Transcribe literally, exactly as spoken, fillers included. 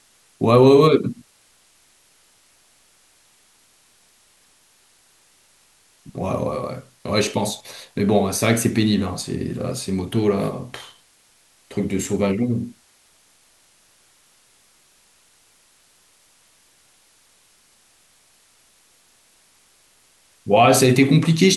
Ouais, ouais, ouais. Ouais, ouais, ouais. Ouais, je pense. Mais bon, c'est vrai que c'est pénible, hein. C'est, là, ces motos, là, pff, truc de sauvageon. Ouais, ça a été compliqué.